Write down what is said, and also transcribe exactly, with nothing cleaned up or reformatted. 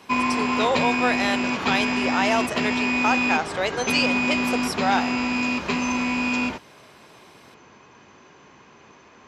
to go over and find the I E L T S Energy podcast, right, Lindsay, and hit subscribe.